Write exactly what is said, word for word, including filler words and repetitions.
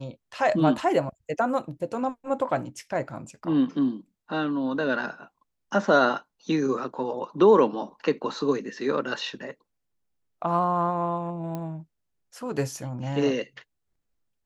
タイ、まあ、タイでもベトナム、ベトナムとかに近い感じか。うんうん、あのだから朝夕はこう道路も結構すごいですよ、ラッシュで。ああ、そうですよね。で